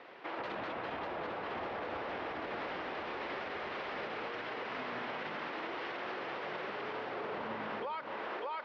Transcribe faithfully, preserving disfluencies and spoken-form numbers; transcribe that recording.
Block, block.